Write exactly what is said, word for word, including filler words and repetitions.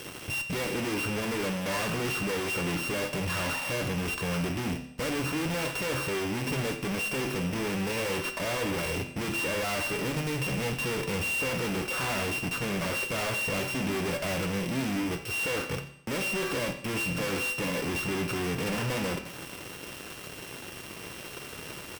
Yet it is one of the marvelous ways of reflecting how heaven is going to be. But if we're not careful, we can make the mistake of doing marriage our way, which allows the enemy to enter and sever the ties between our spouse like he did with Adam and Eve with the serpent. Let's look at this verse that is really good, and I'm going to